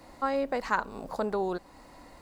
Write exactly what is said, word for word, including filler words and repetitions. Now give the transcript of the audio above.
ค่อยไปถามคนดู